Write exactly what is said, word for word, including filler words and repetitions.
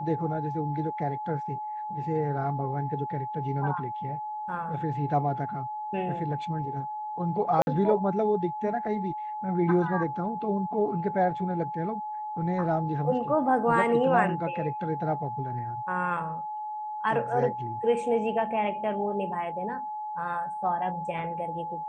देखो ना, जैसे उनके जो कैरेक्टर्स थे, जैसे राम भगवान का जो कैरेक्टर जिन्होंने हाँ प्ले किया है, या हाँ। फिर सीता माता का, या हम्म। फिर लक्ष्मण जी का, उनको आज भी उनको लोग मतलब वो दिखते हैं ना कहीं भी, मैं वीडियोस में हाँ, देखता हूँ तो उनको उनके पैर छूने लगते हैं लोग, उन्हें राम जी समझ के, उनको भगवान मतलब ही इतना उनका मानते हैं। कैरेक्टर इतना पॉपुलर है यार. हाँ। और और एग्जैक्टली exactly. कृष्ण जी का कैरेक्टर वो निभाए थे ना, हाँ, सौरभ जैन करके कुछ